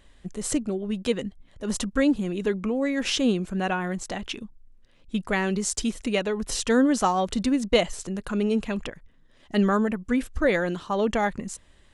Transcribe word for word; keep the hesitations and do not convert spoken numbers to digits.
The signal will be given that was to bring him either glory or shame from that iron statue. He ground his teeth together with stern resolve to do his best in the coming encounter, and murmured a brief prayer in the hollow darkness